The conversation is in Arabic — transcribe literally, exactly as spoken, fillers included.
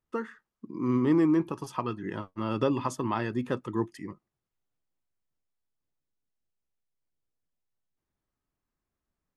اكتر من ان انت تصحى بدري. انا ده اللي حصل معايا، دي كانت تجربتي.